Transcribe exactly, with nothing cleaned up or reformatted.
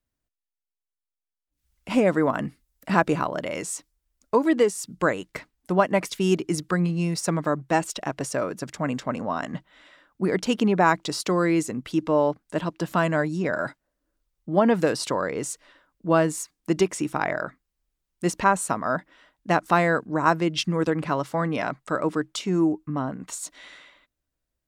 Hey, everyone. Happy holidays. Over this break, the What Next feed is bringing you some of our best episodes of twenty twenty-one. We are taking you back to stories and people that helped define our year. One of those stories was the Dixie Fire. This past summer, that fire ravaged Northern California for over two months.